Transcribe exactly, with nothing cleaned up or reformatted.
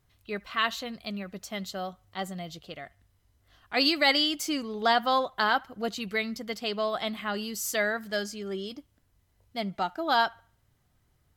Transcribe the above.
your passion, and your potential as an educator. Are you ready to level up what you bring to the table and how you serve those you lead? Then buckle up.